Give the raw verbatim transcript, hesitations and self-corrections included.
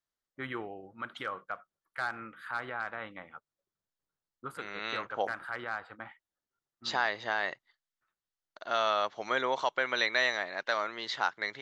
อยู่ๆมันเกี่ยวกับการค้ายาได้ยังไงครับรู้สึอืกจะมเกี่ยวผมกับการค้ายาใช่ไหมอืมใช่ใช่เอ่อผมไม่รู้ว่าเขาเป็นมะเร็งได้ยังไงนะแต่มันมีฉากหนึ่งที่